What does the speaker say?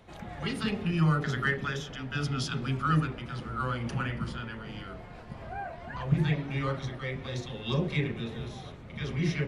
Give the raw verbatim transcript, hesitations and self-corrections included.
We think New York is a great place to do business, and we prove it because we're growing twenty percent every year. Uh, we think New York is a great place to locate a business because we ship